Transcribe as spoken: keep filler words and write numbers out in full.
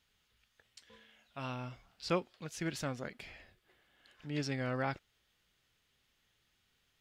Uh, so let's see what it sounds like. I'm using a rack